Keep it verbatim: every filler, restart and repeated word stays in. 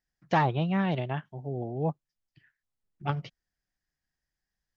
จ่ายง่ายๆหน่อยนะโอ้โหบางที